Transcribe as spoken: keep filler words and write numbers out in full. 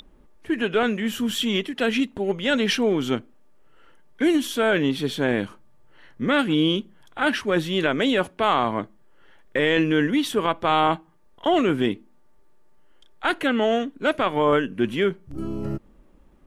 Tu te donnes du souci et tu t'agites pour bien des choses. Une seule nécessaire. Marie a choisi la meilleure part. Elle ne lui sera pas enlevée. Acclamons la parole de Dieu.